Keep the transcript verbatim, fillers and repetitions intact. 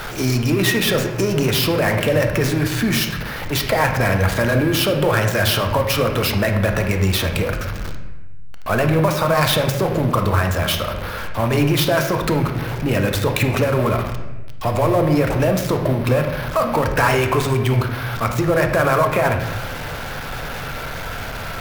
Égés és az égés során keletkező füst és kátránya felelős a dohányzással kapcsolatos megbetegedésekért. A legjobb az, ha rá sem szokunk a dohányzásra. Ha mégis rászoktunk, mielőbb szokjunk le róla. Ha valamiért nem szokunk le, akkor tájékozódjunk. A cigarettánál akár